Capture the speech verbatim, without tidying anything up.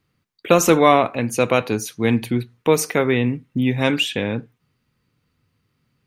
Plausawa and Sabattis went to Boscawen, New Hampshire.